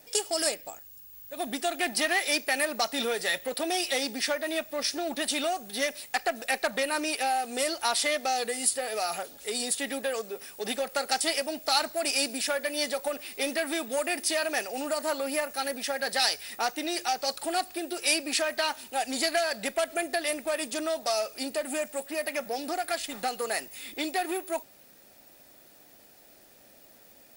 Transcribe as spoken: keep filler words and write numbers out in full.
কি হলো এরপর? দেখো, বিতর্কের জেরে এই প্যানেল বাতিল হয়ে যায়। প্রথমেই এই বিষয়টা নিয়ে প্রশ্ন উঠেছিল যে একটা একটা বেনামি মেল আসে বা রেজিস্টার এই ইনস্টিটিউটের অধিকর্তার কাছে, এবং তারপরে এই বিষয়টা নিয়ে যখন ইন্টারভিউ বোর্ডের চেয়ারম্যান অনুরাধা লোহিয়ার কানে বিষয়টা যায়, তিনি তৎক্ষণাৎ কিন্তু এই বিষয়টা নিজেরা ডিপার্টমেন্টাল এনকোয়ারির জন্য ইন্টারভিউয়ের প্রক্রিয়াটাকে বন্ধ রাখার সিদ্ধান্ত নেন। ইন্টারভিউ